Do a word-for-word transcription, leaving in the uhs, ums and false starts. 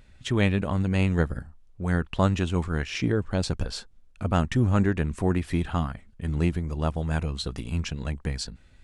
situated on the main river, where it plunges over a sheer precipice, about two hundred forty feet high, in leaving the level meadows of the ancient lake basin.